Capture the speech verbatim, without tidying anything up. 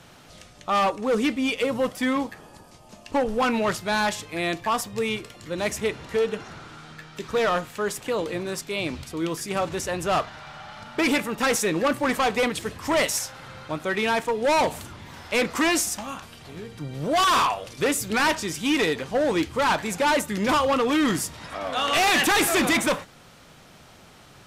Uh, will he be able to pull one more smash, and possibly the next hit could declare our first kill in this game. So we will see how this ends up. Big hit from Tyson. one forty-five damage for Chris. one thirty-nine for Wolf. And Chris... Fuck, dude. Wow! This match is heated. Holy crap. These guys do not want to lose. Oh. And Tyson takes the...